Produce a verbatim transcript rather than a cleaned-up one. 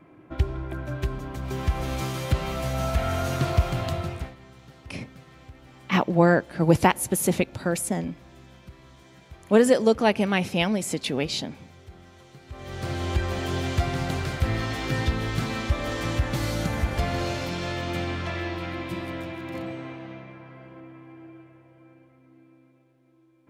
At work or with that specific person? What does it look like in my family situation?